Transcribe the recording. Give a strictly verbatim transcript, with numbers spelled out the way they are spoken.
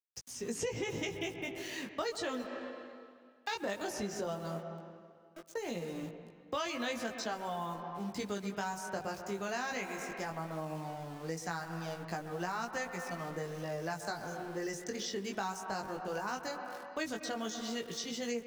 Sì, sì. Poi c'è un... Vabbè, così sono. Sì. Poi noi facciamo un tipo di pasta particolare che si chiamano lasagne incannulate, che sono delle, lasa- delle strisce di pasta arrotolate. Poi facciamo cice- cicerette